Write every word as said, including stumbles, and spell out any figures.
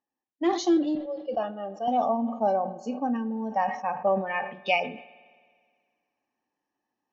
نقشم این بود که در منظر عام کارآموزی کنم و در خفا مربیگری.